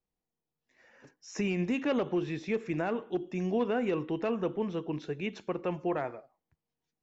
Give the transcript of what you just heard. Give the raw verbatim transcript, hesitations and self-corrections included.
S'hi indica la posició final obtinguda i el total de punts aconseguits per temporada.